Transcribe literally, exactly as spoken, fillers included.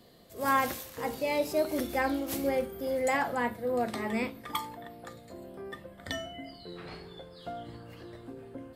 അത്യാവശ്യം കുടിക്കാൻ വേണ്ടിയുള്ള വാട്ടർ ബോട്ടാണ്.